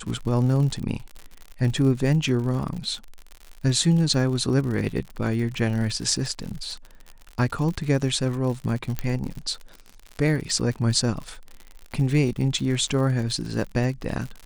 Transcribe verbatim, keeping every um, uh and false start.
past was well known to me, and to avenge your wrongs. As soon as I was liberated by your generous assistance, I called together several of my companions, fairies like myself, conveyed into your storehouses at Baghdad,